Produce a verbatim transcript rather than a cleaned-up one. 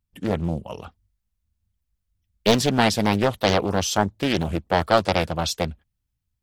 yön muualla. Ensimmäisenä johtajaurossaan Tiino hyppää kaltereita vasten,